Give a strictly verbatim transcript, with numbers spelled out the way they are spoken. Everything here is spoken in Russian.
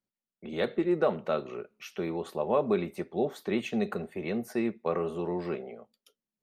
Я передам также, что его слова были тепло встречены Конференцией по разоружению.